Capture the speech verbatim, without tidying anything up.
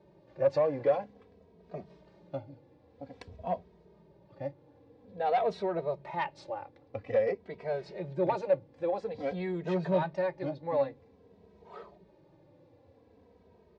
That's all you got? Come on. Uh, okay. Oh, okay. Now that was sort of a pat slap. Okay. Because it, there wasn't a there wasn't a huge right. contact. It was more like.